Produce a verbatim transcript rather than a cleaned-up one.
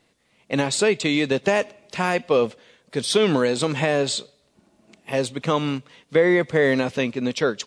And I say to you that that type of consumerism has has become very apparent, I think, in the church.